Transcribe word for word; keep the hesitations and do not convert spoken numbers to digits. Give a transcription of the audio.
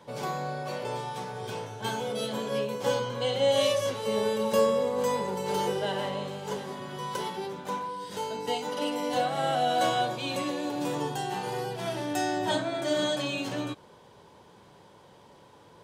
Underneath the Mexican moonlight, I'm thinking of you. Underneath the